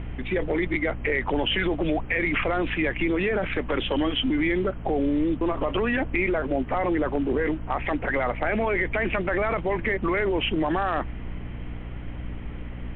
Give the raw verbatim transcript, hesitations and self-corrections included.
policía política, eh, conocido como Eric Francis Aquino Lleras, se personó en su vivienda con una patrulla y la montaron y la condujeron a Santa Clara. Sabemos de que está en Santa Clara porque luego su mamá